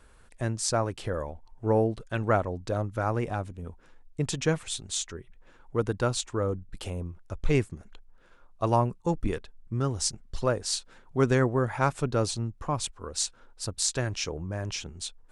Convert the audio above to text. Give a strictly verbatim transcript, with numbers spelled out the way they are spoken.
and Sally Carroll rolled and rattled down Valley Avenue into Jefferson Street, where the dust road became a pavement, along Opiate Millicent Place, where there were half a dozen prosperous, substantial mansions,